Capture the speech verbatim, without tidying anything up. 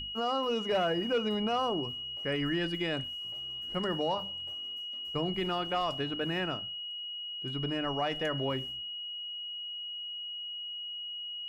know this guy. He doesn't even know. Okay, here he is again. Come here, boy. Don't get knocked off. There's a banana. There's a banana right there, boy.